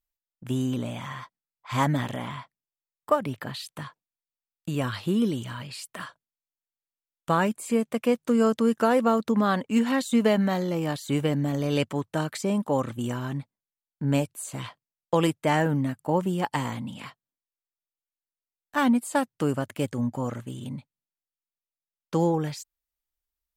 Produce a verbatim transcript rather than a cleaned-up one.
Viileää, hämärää, kodikasta ja hiljaista. Paitsi että kettu joutui kaivautumaan yhä syvemmälle ja syvemmälle leputtaakseen korviaan, metsä oli täynnä kovia ääniä. Äänet sattuivat ketun korviin. Tuulesta